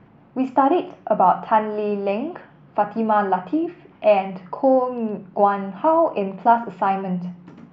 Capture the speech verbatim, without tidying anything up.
We studied about Tan Lee Leng, Fatimah Lateef, and Koh Nguang How in class assignment.